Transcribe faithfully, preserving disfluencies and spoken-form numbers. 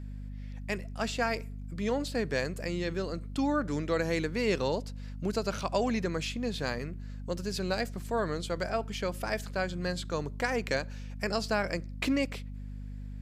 En als jij Beyoncé bent en je wil een tour doen door de hele wereld, moet dat een geoliede machine zijn. Want het is een live performance waarbij elke show vijftigduizend mensen komen kijken. En als daar een knik